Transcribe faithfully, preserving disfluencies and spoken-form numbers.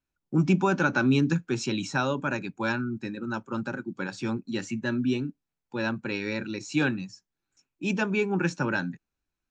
un tipo de tratamiento especializado para que puedan tener una pronta recuperación y así también puedan prever lesiones. Y también un restaurante.